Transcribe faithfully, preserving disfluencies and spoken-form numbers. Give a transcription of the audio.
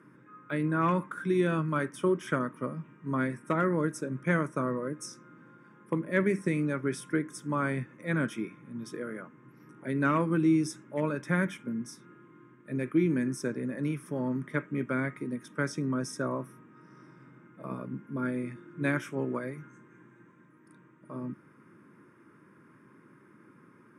I now clear my throat chakra, my thyroids and parathyroids, from everything that restricts my energy in this area. I now release all attachments and agreements that in any form kept me back in expressing myself um, my natural way. Um,